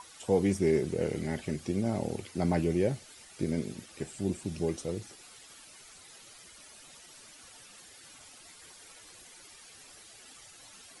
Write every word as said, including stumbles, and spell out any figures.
hobbies de, de en Argentina, o la mayoría tienen que full fútbol, ¿sabes?